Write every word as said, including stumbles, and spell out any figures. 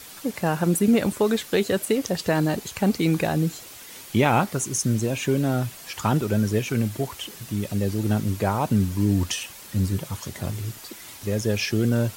Afrika, haben Sie mir im Vorgespräch erzählt, Herr Sterner. Ich kannte ihn gar nicht. Ja, das ist ein sehr schöner Strand oder eine sehr schöne Bucht, die an der sogenannten Garden Route in Südafrika liegt. Sehr, sehr schöne